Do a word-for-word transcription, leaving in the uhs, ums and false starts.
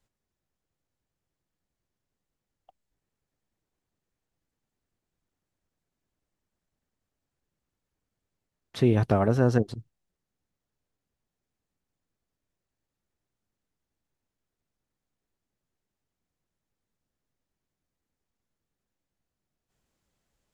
Sí, hasta ahora se hace eso.